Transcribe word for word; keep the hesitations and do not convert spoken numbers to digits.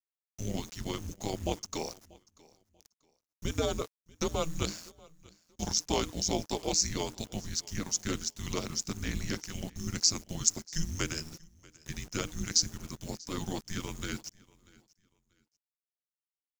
mullekin vai mukaan matkaan. Mennään tämän torstain osalta asiaan. Totoviis-kierros käynnistyy lähdöstä neljä kello yhdeksäntoista kymmenen. Enintään yhdeksänkymmentätuhatta euroa tienanneet